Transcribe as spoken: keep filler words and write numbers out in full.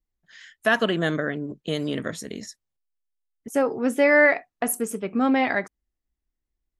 faculty member in, in universities. So was there a specific moment or